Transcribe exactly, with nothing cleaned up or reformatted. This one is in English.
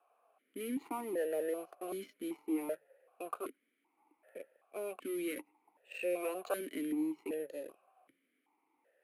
You find an increase this year, include all two years, 十元真 and 利息的